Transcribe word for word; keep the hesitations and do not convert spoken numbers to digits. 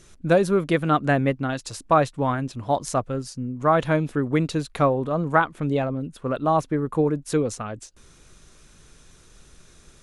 Those who have given up their midnights to spiced wines and hot suppers and ride home through winter's cold, unwrapped from the elements, will at last be recorded suicides.